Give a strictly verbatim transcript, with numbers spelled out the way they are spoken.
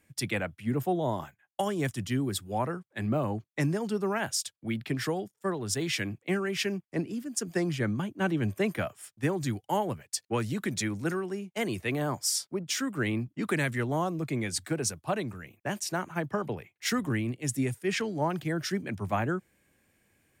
to get a beautiful lawn. All you have to do is water and mow, and they'll do the rest. Weed control, fertilization, aeration, and even some things you might not even think of. They'll do all of it, while you can do literally anything else. With TruGreen, you can have your lawn looking as good as a putting green. That's not hyperbole. TruGreen is the official lawn care treatment provider